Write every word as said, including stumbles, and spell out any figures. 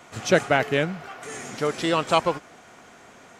Check back in. Joe T on top of